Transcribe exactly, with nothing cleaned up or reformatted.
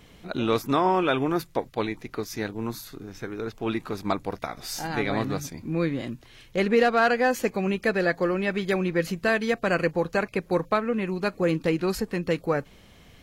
Los no, algunos po- políticos y algunos servidores públicos mal portados, ah, digámoslo bueno, así. Muy bien. Elvira Vargas se comunica de la colonia Villa Universitaria para reportar que por Pablo Neruda cuarenta y dos setenta y cuatro.